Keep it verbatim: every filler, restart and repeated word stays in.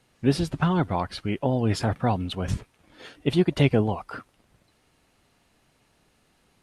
This is the power box we always have problems with. If you could take a look.